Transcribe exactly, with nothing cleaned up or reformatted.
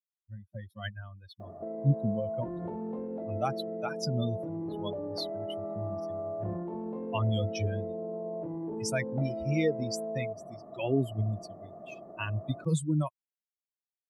very face right now in this moment. You can work up to it. And that's that's another thing as well in the spiritual community on your journey. It's like we hear these things, these goals we need to reach, and because we're not